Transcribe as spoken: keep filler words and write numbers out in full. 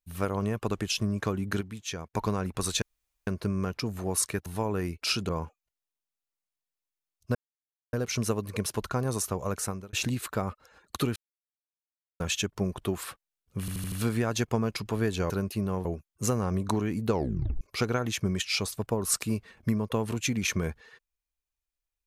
W Weronie podopieczni Nicoli Grbicia pokonali po zaciętym meczu włoskie Volley trzy do zera. Najlepszym zawodnikiem spotkania został Aleksander Śliwka, który piętnaście punktów. W wywiadzie po meczu powiedział: Trentino, za nami góry i doły. Przegraliśmy Mistrzostwo Polski, mimo to wróciliśmy.